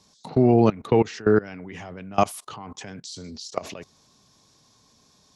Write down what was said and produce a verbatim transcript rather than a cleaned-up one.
cool and kosher and we have enough contents and stuff like